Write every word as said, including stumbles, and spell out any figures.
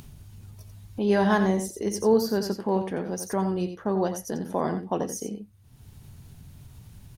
Iohannis is also a supporter of a strongly pro-Western foreign policy.